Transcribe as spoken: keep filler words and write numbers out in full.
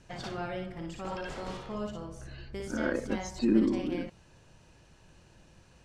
that you are in control of both portals. This next test could take a